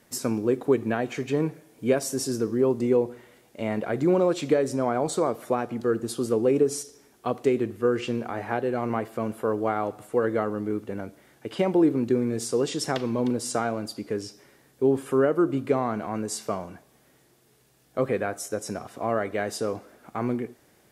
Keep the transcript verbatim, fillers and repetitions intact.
some liquid nitrogen. Yes, this is the real deal. And I do want to let you guys know I also have Flappy Bird. This was the latest updated version. I had it on my phone for a while before it got removed, and I'm, I can't believe I'm doing this, so let's just have a moment of silence because it will forever be gone on this phone. Okay, that's that's enough. Alright guys, so I'm gonna